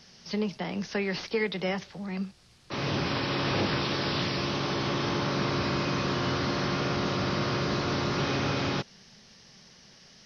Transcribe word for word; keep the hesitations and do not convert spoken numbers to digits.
anything, so you're scared to death for him.